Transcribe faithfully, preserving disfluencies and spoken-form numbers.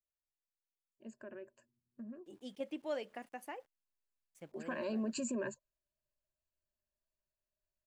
Es correcto. Uh-huh. ¿Y, ¿Y qué tipo de cartas hay? Se puede Hay muchísimas.